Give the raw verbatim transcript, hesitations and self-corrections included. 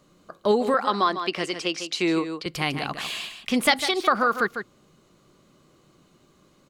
over a month because it takes two to tango. Conception for her for